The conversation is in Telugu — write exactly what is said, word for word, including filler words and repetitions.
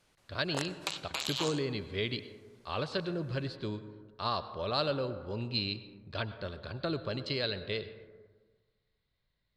కాని తట్టుకోలేని వేడి, అలసటను భరిస్తూ ఆ పొలాలలో వంగి గంటల గంటలు పనిచేయాలంటే